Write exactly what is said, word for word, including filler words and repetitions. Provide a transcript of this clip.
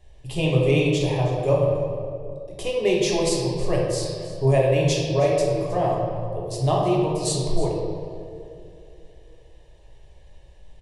He came of age to have a governor. The king made choice of a prince who had an ancient right to the crown, but was not able to support it.